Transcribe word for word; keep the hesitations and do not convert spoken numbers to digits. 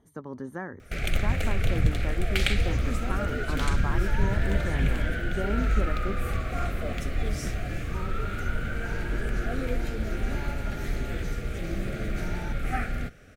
Desserts. Start by saving thirty-three percent this time on all body care and candles. Then get a fix.